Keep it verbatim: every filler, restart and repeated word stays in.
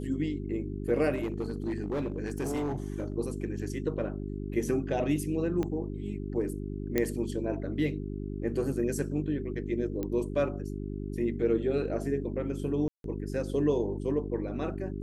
S U V en Ferrari, entonces tú dices, bueno, pues este sí, Uf. las cosas que necesito para que sea un carrísimo de lujo y pues me es funcional también. Entonces en ese punto yo creo que tienes las dos partes, sí, pero yo así de comprarme solo uno porque sea solo, solo por la marca,